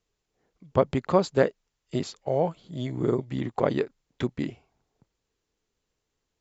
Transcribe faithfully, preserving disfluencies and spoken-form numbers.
but because that is all he will be required to be